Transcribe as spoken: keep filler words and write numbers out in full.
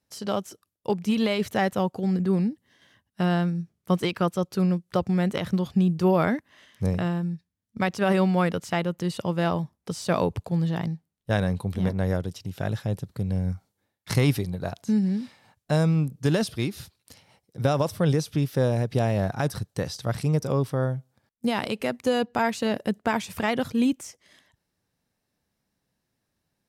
ze dat op die leeftijd al konden doen. Um, want ik had dat toen op dat moment echt nog niet door. Nee. Um, maar het is wel heel mooi dat zij dat dus al wel, dat ze zo open konden zijn. Ja, en een compliment ja. naar jou dat je die veiligheid hebt kunnen geven inderdaad. Mm-hmm. Um, de lesbrief. Wel, wat voor een lesbrief uh, heb jij uh, uitgetest? Waar ging het over? Ja, ik heb de Paarse, het Paarse Vrijdaglied